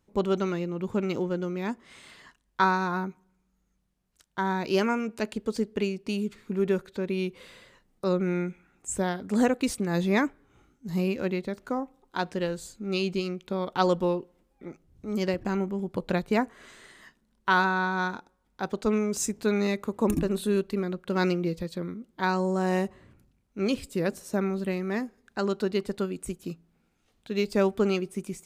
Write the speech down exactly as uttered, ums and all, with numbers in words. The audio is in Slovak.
podvedome jednoducho neuvedomia. A, a ja mám taký pocit pri tých ľuďoch, ktorí um, sa dlhé roky snažia, hej, o dieťatko a teraz nejde im to, alebo nedaj Pánu Bohu potratia a, a potom si to nejako kompenzujú tým adoptovaným dieťaťom. Ale nechtiac, samozrejme, ale to dieťa to vycíti. To dieťa úplne vycíti s